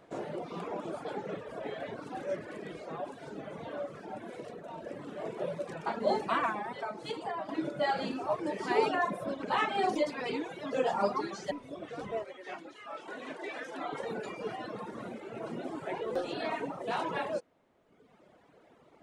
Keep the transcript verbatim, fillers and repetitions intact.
Maar dit de telling ook nog zijn waarin zitten we nu door de auto's.